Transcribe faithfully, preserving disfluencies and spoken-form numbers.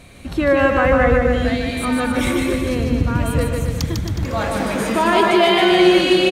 Akira by Riley. I'll never see you again. Bye. Bye, Jenny.